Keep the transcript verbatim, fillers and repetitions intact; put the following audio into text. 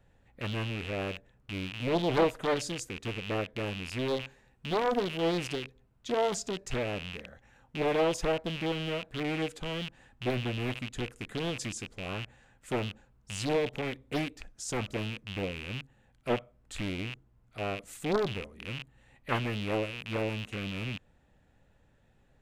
And then we had the global health crisis. They took it back down to zero. Now they've raised it just a tad there. What else happened during that period of time? Ben Bernanke took the currency supply from zero point eight something billion up to uh, four billion, and then Yellen, Yellen came in.